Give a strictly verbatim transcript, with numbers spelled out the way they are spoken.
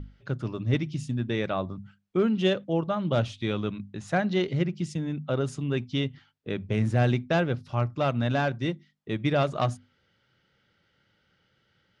katıldın. Her ikisinde de yer aldın. Önce oradan başlayalım. E, sence her ikisinin arasındaki, eee, benzerlikler ve farklar nelerdi? Eee, biraz as